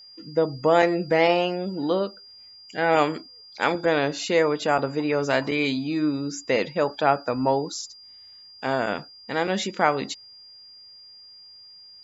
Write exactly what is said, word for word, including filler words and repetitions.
the bun bang look. Um, I'm gonna share with y'all the videos I did use that helped out the most. Uh, and I know she probably